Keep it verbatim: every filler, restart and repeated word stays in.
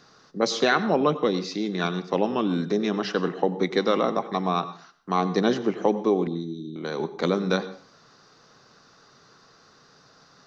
بس يا عم والله كويسين يعني، طالما الدنيا ماشية بالحب كده، لا ده احنا ما ما عندناش بالحب وال... والكلام ده.